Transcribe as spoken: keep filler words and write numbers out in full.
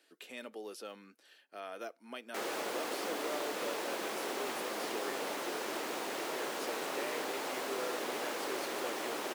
cannibalism. Uh, that might not have come up so well, but that is the story. So today, if you were in the United States,